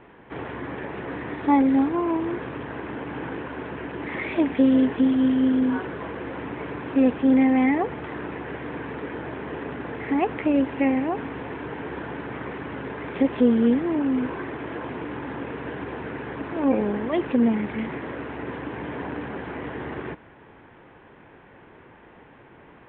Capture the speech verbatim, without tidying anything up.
Hello. Hi, baby. Looking around? Hi, pretty girl. Look at you. Oh, what's the matter?